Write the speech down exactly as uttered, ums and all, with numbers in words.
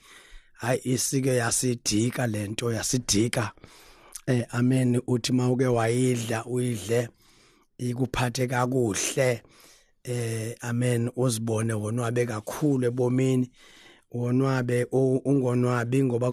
hayi isike yasidika lento yasidika eh amen uthi mawuke wayidla uyidle ikuphathe kakuhle eh amen uzibone wonwabe kakhulu ebomini wonwabe ungonwabi ngoba